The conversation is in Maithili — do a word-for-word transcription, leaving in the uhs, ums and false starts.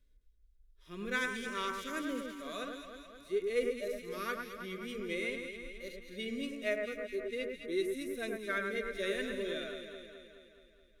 हमरा ई आशा नहीं छल जे एहि स्मार्ट टीवी में स्ट्रीमिंग ऐपक एतेक बेसी संख्या में चयन होयत।